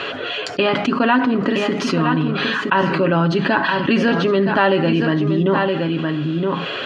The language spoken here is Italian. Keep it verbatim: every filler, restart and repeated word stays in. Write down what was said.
È articolato in tre sezioni: archeologica, risorgimentale garibaldino,